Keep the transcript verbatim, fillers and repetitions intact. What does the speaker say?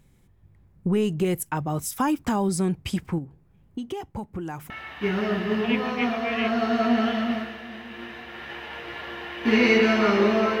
wey get about five thousand people. E get popular for